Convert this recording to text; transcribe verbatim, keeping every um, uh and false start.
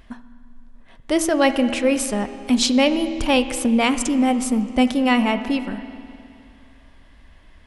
This awakened Teresa, and she made me take some nasty medicine thinking I had fever.